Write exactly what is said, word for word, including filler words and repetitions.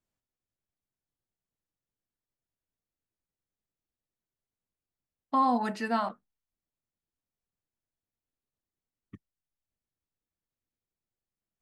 哦，我知道。